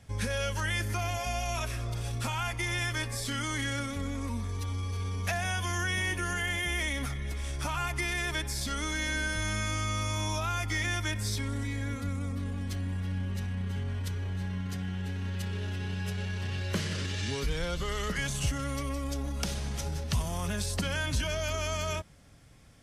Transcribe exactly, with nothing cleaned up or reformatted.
Every thought, I give it to you. Every dream, I give it to you. I give it to you. Whatever is true, honest and just.